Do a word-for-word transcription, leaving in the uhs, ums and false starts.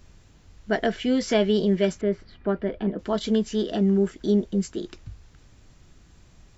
but a few savvy investors spotted an opportunity and moved in instead